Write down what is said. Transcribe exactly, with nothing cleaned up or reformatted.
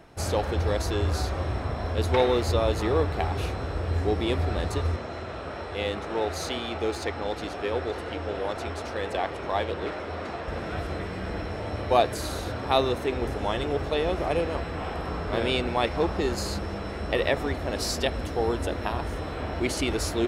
Self-addresses as well as uh, zero cache will be implemented, and we'll see those technologies available to people wanting to transact privately. But how the thing with the mining will play out, I don't know. I mean, my hope is at every kind of step towards that path, we see the solution.